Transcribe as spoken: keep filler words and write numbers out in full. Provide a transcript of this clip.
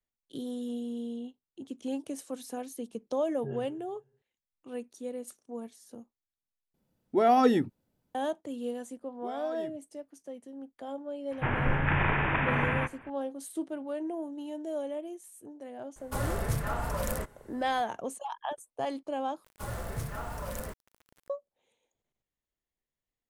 y, y que tienen que esforzarse y que todo lo bueno requiere esfuerzo. Where are you? Nada te llega así como, Where are ay, you? estoy acostadito en mi cama y de la nada me llega así como algo súper bueno, un millón de dólares entregados a mí. Nada, o sea, hasta el trabajo